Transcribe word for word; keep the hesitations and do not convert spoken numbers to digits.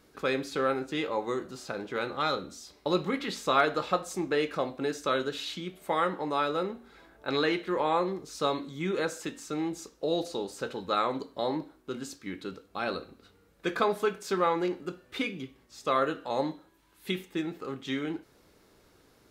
claimed sovereignty over the Sandrain Islands. On the British side, the Hudson Bay Company started a sheep farm on the island, and later on some U S citizens also settled down on the disputed island. The conflict surrounding the pig started on fifteenth of June